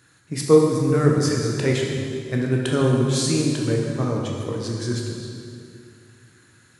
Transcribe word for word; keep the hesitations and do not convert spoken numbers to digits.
He spoke with nervous hesitation and in a tone which seemed to make apology for his existence.